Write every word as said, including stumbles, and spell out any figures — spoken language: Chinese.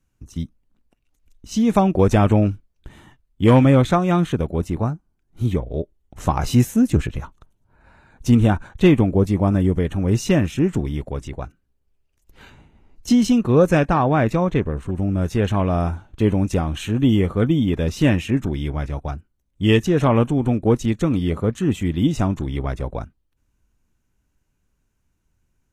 机。西方国家中有没有商鞅式的国际观？有，法西斯就是这样。今天啊，这种国际观呢，又被称为现实主义国际观。基辛格在《大外交》这本书中呢，介绍了这种讲实力和利益的现实主义外交观，也介绍了注重国际正义和秩序理想主义外交观。